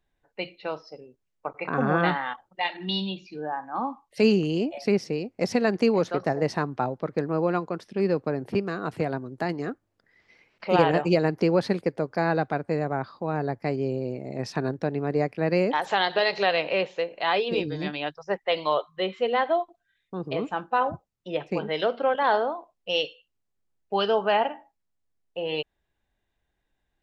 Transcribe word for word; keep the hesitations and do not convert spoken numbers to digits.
techos, el, porque es como ah. una, una mini ciudad, ¿no? Sí, eh, sí, sí. Es el antiguo entonces, Hospital de San Pau, porque el nuevo lo han construido por encima, hacia la montaña. Claro. Y, el, y el antiguo es el que toca la parte de abajo a la calle San Antonio y María Claret. A San Antonio y Claret, ese. Ahí sí. vive mi amigo. Entonces tengo de ese lado uh-huh. el San Pau y después sí. del otro lado eh, puedo ver eh,